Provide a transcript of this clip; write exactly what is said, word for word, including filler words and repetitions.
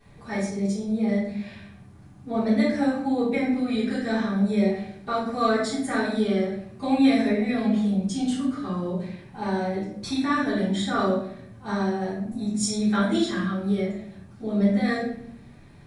会计的经验。我们的客户遍布于各个行业，包括制造业、工业和日用品进出口、呃批发和零售，呃以及房地产行业。我们的